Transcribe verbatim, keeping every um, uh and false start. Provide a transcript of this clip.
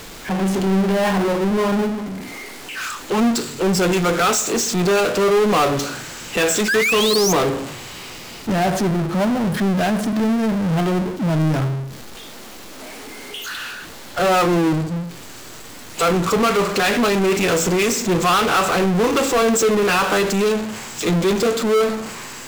Hallo Selinde, hallo Roman. Und unser lieber Gast ist wieder der Roman. Herzlich willkommen, Roman. Ja, herzlich willkommen und vielen Dank, Selinde. Hallo Maria. Ähm, dann kommen wir doch gleich mal in medias res. Wir waren auf einem wundervollen Seminar bei dir in Winterthur